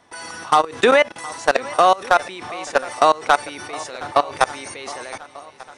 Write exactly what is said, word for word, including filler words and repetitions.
How we do it? Select all, copy, paste, select all, copy, paste, select all, copy, paste, select all.